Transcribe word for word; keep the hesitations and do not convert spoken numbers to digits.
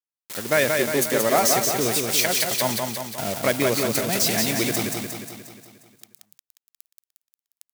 Когда я был в первый раз, я купил эти перчатки, потом пробил их в интернете, и они были